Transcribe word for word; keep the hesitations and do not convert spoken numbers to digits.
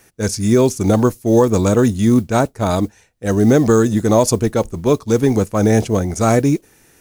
That's yields, the number four, the letter U dot com. And remember, you can also pick up the book, Living with Financial Anxiety.